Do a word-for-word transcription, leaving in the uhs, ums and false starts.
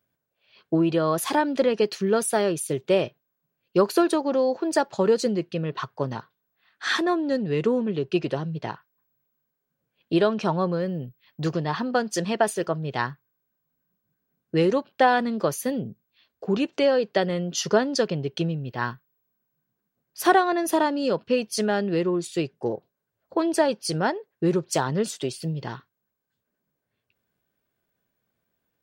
오히려 사람들에게 둘러싸여 있을 때 역설적으로 혼자 버려진 느낌을 받거나 한없는 외로움을 느끼기도 합니다. 이런 경험은 누구나 한 번쯤 해봤을 겁니다. 외롭다는 것은 고립되어 있다는 주관적인 느낌입니다. 사랑하는 사람이 옆에 있지만 외로울 수 있고 혼자 있지만 외롭지 않을 수도 있습니다.